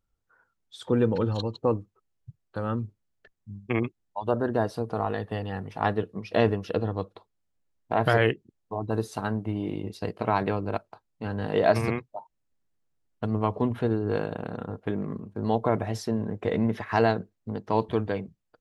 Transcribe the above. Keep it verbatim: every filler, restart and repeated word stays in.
بس كل ما اقولها بطل. تمام. مم. الموضوع بيرجع يسيطر عليا تاني، يعني مش قادر مش قادر مش قادر ابطل. مش عارف إذا أي. الموضوع ده لسه عندي سيطرة عليه ولا لأ. يعني يأست. مم. لما بكون في ال- في الم- في الموقع بحس إن كأني في حالة من التوتر دايما.